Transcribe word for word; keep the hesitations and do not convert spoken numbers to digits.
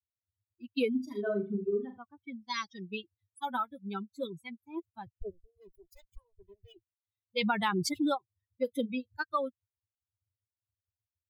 Ý kiến trả lời chủ yếu là do các chuyên gia chuẩn bị, sau đó được nhóm trưởng xem xét và chuyển cho người phụ trách chung của đơn vị. Để bảo đảm chất lượng, việc chuẩn bị các câu